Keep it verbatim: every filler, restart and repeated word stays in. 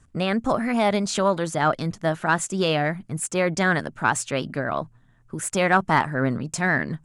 Nan put her head and shoulders out into the frosty air and stared down at the prostrate girl, who stared up at her in return.